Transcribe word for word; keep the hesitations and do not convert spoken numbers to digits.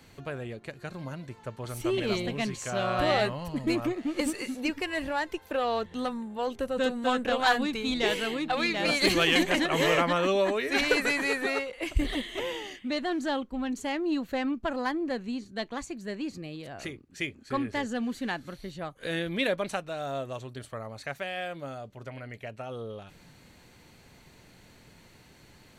Perquè deia, que, que romàntic te posen sí, també la música. Cançó, eh? No, és, diu que no és romàntic, però l'envolta tot, tot un món tot, romàntic. Avui pilles, avui pilles. Avui pilles. Estic veient que serà un programa dur avui. Sí, sí, sí, sí. Bé, doncs el comencem i ho fem parlant de, dis, de clàssics de Disney. Sí, sí. sí Com sí, t'has sí. emocionat per fer això? Eh, mira, he pensat de, dels últims programes que fem, eh, portem una miqueta al...